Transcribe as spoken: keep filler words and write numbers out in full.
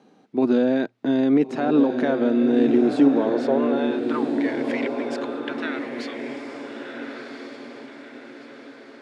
Både eh, Mitell och även eh, Linus Johansson eh, drog eh, filmningskortet här också.